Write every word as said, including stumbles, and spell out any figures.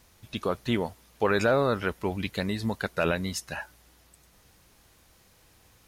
Político activo, por el lado del republicanismo catalanista.